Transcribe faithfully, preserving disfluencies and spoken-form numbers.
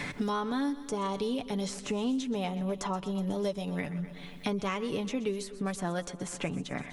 Mama, Daddy, and a strange man were talking in the living room, and Daddy introduced Marcella to the stranger.